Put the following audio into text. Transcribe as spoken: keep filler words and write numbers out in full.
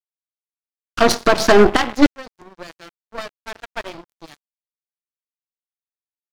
Els percentatges de joves als quals fa referència